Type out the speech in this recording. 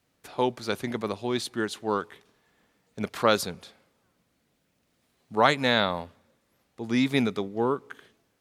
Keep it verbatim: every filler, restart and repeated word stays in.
hope as I think about the Holy Spirit's work in the present. Right now, believing that the work